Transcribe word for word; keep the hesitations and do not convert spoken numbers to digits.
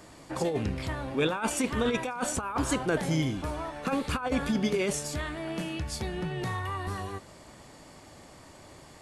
คมเวลา สิบนาฬิกาสามสิบนาทีทางไทย พี บี เอส